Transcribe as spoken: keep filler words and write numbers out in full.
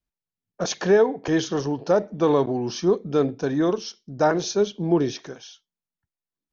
Es creu que és resultat de l'evolució d'anteriors danses morisques.